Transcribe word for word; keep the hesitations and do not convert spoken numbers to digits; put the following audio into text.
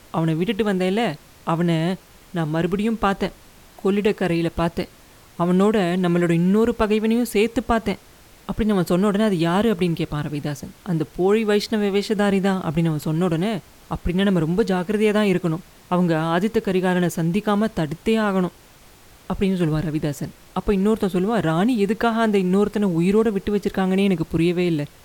அவனை விட்டுட்டு வந்தேன்ல, அவனை நான் மறுபடியும் பார்த்தேன். கொள்ளிடக்கரையில் பார்த்தேன். அவனோட நம்மளோட இன்னொரு பகைவனையும் சேர்த்து பார்த்தேன் அப்படின்னு அவன் சொன்ன உடனே அது யார் அப்படின்னு கேட்பான் ரவிதாசன். அந்த போழி வைஷ்ணவ வேஷதாரி தான் அப்படின்னு அவன் சொன்ன உடனே, அப்படின்னா நம்ம ரொம்ப ஜாக்கிரதையாக தான் இருக்கணும், அவங்க ஆதித்த கரிகாலனை சந்திக்காமல் தடுத்தே ஆகணும் அப்படின்னு சொல்லுவான் ரவிதாசன். அப்போ இன்னொருத்தன் சொல்லுவான், ராணி எதுக்காக அந்த இன்னொருத்தனை உயிரோடு விட்டு வச்சிருக்காங்கன்னே எனக்கு புரியவே இல்லை.